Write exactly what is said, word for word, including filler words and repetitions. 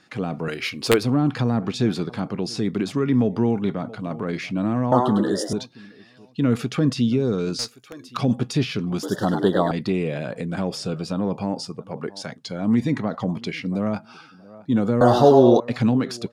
collaboration. So it's around collaboratives with a capital C, but it's really more broadly about collaboration. And our argument is that, you know, for twenty years, competition was the kind of big idea in the health service and other parts of the public sector. And when we think about competition, there are, you know, there are whole economics